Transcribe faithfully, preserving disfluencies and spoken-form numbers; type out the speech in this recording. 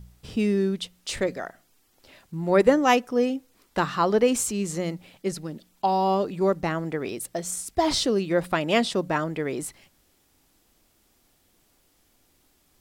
huge trigger. More than likely, the holiday season is when all your boundaries, especially your financial boundaries,